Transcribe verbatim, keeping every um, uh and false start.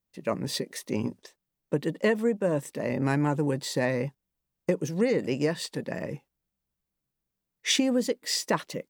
on the sixteenth, but at every birthday my mother would say, "It was really yesterday." She was ecstatic